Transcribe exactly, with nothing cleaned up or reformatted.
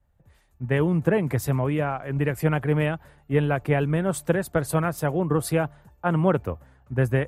de un tren que se movía en dirección a Crimea y en la que al menos tres personas, según Rusia, han muerto desde